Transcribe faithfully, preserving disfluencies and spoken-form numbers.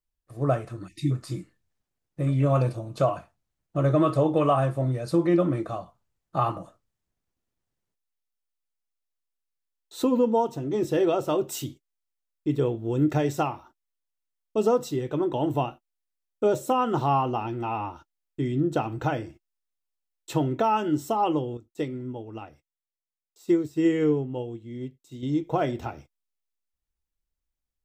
鼓勵同埋挑戰。你與我哋同在，我哋咁嘅禱告啦，係奉耶穌基督名求，阿門。蘇東坡曾經寫過一首詞，叫做《浣溪沙》。嗰首詞係咁樣講法：佢話山下難涯短暫溪，松間沙路淨無泥，蕭蕭無語只攜啼。